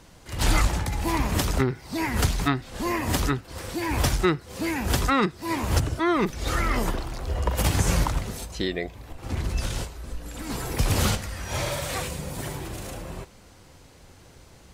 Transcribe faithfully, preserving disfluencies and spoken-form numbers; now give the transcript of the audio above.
Mm. Mm. Mm. Mm. Mm. Mm. ทีหนึ่ง